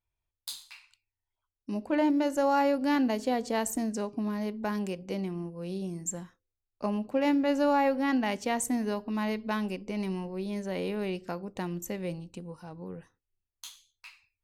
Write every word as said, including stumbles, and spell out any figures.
Omukulembeze wa Uganda ki akyasinze okumala ebbanga eddene mu buyinza? Omukulembeze wa Uganda akyasinze okumala ebbanga eddene mu buyinza ye Yoweri Kaguta Museveni Tibuhaburwa.